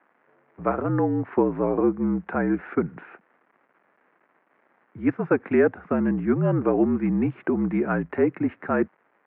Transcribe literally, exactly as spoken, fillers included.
Warnung vor Sorgen Teil fünf. Jesus erklärt seinen Jüngern, warum sie nicht um die Alltäglichkeit